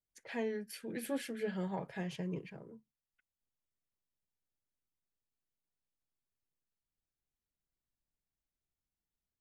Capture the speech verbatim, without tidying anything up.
看日出，日出是不是很好看？山顶上的。